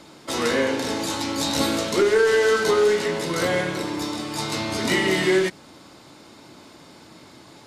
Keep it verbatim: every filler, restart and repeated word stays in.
Where, where were you when we needed